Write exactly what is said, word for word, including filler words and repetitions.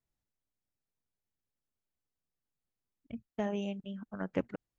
Está bien, hijo, no te preocupes.